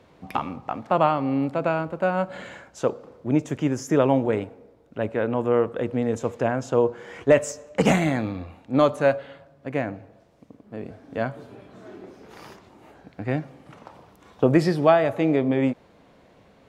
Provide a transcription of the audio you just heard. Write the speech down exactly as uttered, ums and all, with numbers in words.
Bam, bam, ba, bam, da, da, da, da. So we need to keep it still a long way, like another eight minutes of dance. So let's again, not uh, again, maybe, yeah? Okay? So this is why I think maybe